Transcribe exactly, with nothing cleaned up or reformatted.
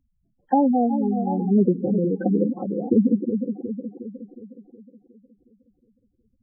はいはいはいはい。いいですよね。